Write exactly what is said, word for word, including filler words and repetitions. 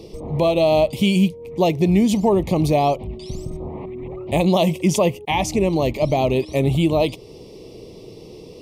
But, uh, he, he, like, the news reporter comes out and, like, is, like, asking him, like, about it, and he, like,